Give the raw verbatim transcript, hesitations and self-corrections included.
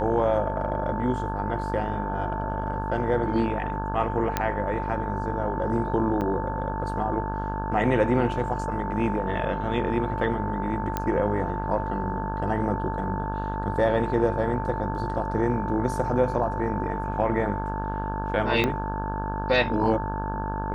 هو ابي يوسف عن نفسي يعني انا فان جامد ليه، يعني بسمع له كل حاجه، اي حاجه ينزلها، والقديم كله بسمع له، مع ان القديم انا شايفه احسن من الجديد. يعني الاغاني القديمه كانت اجمل من الجديد بكتير قوي، يعني الحوار كان كان اجمد، وكان كان في اغاني كده فاهم انت، كانت بتطلع ترند ولسه لحد دلوقتي طالعه ترند، يعني في الحوار جامد، فاهم قصدي؟ ايوه فاهم. و... اه